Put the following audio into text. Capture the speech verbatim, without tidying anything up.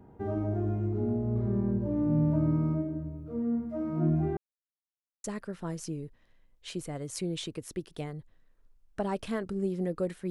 "Sacrifice you," she said as soon as she could speak again. "But I can't believe in a good for